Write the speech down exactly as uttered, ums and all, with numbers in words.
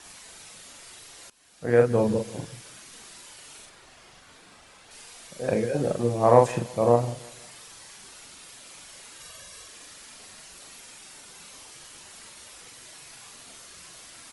بجد والله. يا جدع ما اعرفش بصراحة.